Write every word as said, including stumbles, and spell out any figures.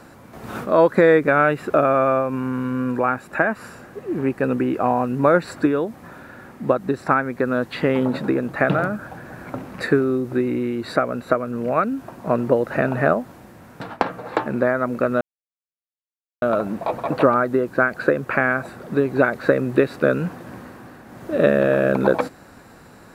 Okay guys, um, last test. We're gonna be on merged steel, but this time we're gonna change the antenna to the seven seven one on both handheld, and then I'm gonna uh, drive the exact same path, the exact same distance, and let's